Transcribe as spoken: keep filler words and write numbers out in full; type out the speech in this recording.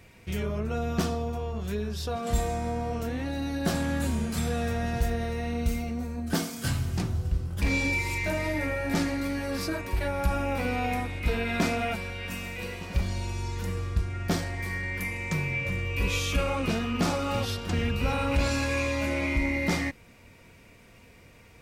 Your love is all in vain. If there is a God out there, he surely must be blind.